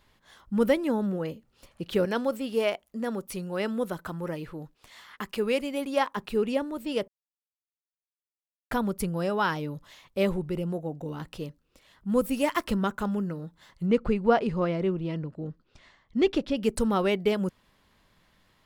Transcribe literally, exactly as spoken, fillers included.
Muthenya umwe ikiona muthige na muting'oe muthaka muraihu akiwiririria akiuria muthige ka muting'oe wayo ehumbire mugongo wake. Muthige akimaka muno ni kuigwa ihoya riu ria nugu. Niki kingituma wende